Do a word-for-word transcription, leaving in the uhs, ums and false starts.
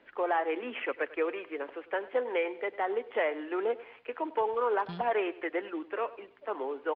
scolare liscio perché origina sostanzialmente dalle cellule che compongono la parete dell'utero, il famoso